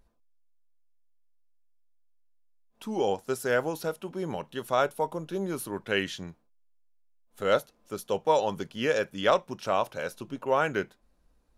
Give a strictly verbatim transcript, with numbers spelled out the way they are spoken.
Two of the servos have to be modified for continuous rotation. First, the stopper on the gear at the output shaft has to be grinded.